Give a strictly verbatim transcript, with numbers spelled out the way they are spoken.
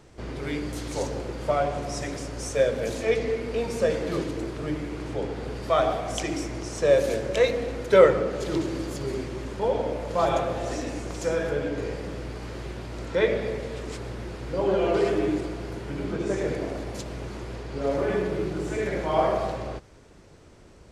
Three, four, five, six, seven, eight. Inside two, three, four, five, six, seven, eight. Turn two, three, four, five, six, seven, eight. Okay? Now we are ready to do the second part. We are ready to do the second part.